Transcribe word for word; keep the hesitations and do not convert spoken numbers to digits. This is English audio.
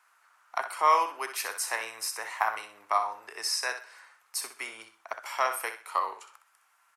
A code which attains the Hamming bound is said to be a perfect code.